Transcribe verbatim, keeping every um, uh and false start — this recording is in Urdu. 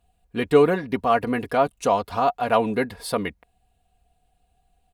لٹورل ڈپارٹمنٹ کا چوتھا اراونڈڈ سمٹ